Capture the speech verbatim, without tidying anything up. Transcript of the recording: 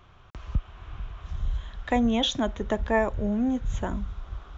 конечно ты такая умница